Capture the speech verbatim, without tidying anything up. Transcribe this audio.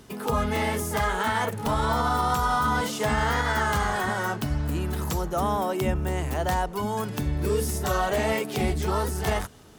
کنه سحر پاشم، این خدای مهربون دوست داره که جزو